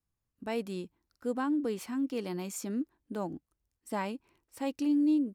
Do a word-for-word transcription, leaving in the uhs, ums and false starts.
बायदि गोबां बैसां गेलेनायसिम दं, जाय साइक्लिंनि